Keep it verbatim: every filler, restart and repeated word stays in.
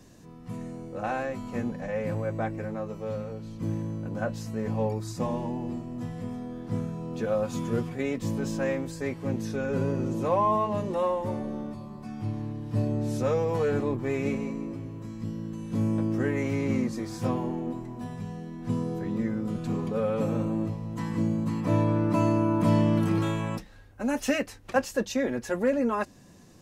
like an A, and we're back in another verse, and that's the whole song. Just repeats the same sequences all along, so it'll be a pretty easy song for you to learn. And that's it, that's the tune. It's a really nice